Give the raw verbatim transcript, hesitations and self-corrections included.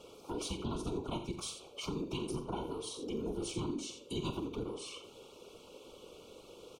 Els segles democràtics són temps de proves, d'innovacions i d'aventures.